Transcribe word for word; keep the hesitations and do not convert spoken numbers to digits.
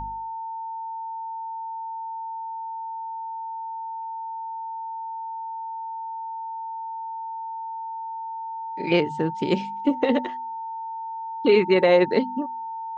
Eso sí. Sí, sí era ese.